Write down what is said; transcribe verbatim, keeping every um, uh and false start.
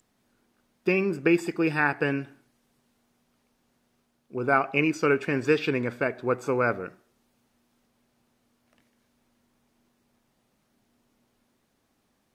things basically happen without any sort of transitioning effect whatsoever.